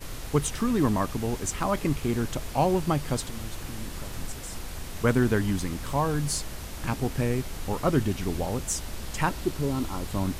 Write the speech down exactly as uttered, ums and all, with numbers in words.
What's truly remarkable is how I can cater to all of my customers' payment preferences. Whether they're using cards, Apple Pay, or other digital wallets, Tap to Pay on iPhone